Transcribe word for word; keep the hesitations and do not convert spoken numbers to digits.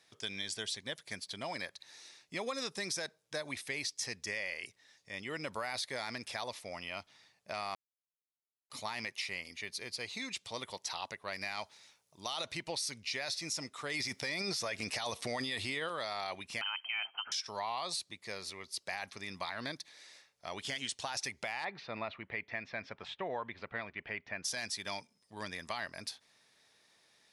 Then is there significance to knowing it? You know, one of the things that, that we face today, and you're in Nebraska, I'm in California, uh, climate change. It's it's a huge political topic right now. A lot of people suggesting some crazy things, like in California here, uh, we can't use straws because it's bad for the environment. Uh, we can't use plastic bags unless we pay ten cents at the store, because apparently if you pay ten cents, you don't ruin the environment.